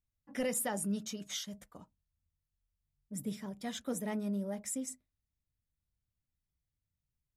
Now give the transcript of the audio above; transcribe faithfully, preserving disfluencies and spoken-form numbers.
Sakre sa zničí všetko. Vzdychal ťažko zranený Lexis